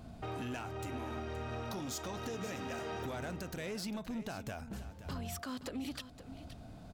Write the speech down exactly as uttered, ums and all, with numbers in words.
L'attimo con Scott e Brenda, quarantatreesima puntata. Poi Scott mi rit-